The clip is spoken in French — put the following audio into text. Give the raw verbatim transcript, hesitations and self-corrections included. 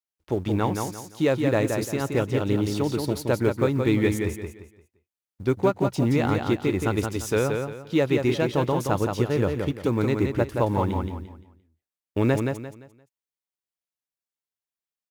Pour Binance, qui a vu la S E C interdire l'émission de son stablecoin B U S D. De quoi continuer à inquiéter les investisseurs, qui avaient déjà tendance à retirer leurs crypto-monnaies des plateformes en ligne. On a